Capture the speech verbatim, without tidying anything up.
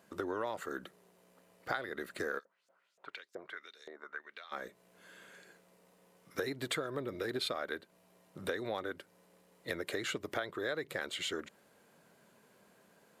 They were offered palliative care to take them to the day that they would die. They determined and they decided they wanted, in the case of the pancreatic cancer surgery,